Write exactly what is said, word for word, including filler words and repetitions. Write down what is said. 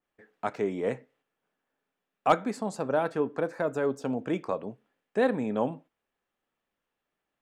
aké je? Ak by som sa vrátil k predchádzajúcemu príkladu, termínom